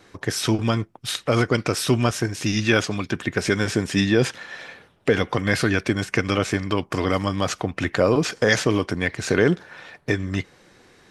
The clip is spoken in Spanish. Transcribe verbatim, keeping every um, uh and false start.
que suman, haz de cuenta, sumas sencillas o multiplicaciones sencillas, pero con eso ya tienes que andar haciendo programas más complicados. Eso lo tenía que hacer él. En mi